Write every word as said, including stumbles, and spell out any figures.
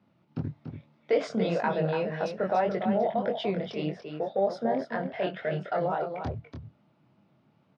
This new avenue has provided more opportunities for horsemen and patrons alike.